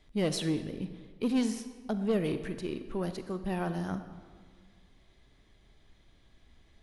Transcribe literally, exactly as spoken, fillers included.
Yes, really, it is a very pretty poetical parallel.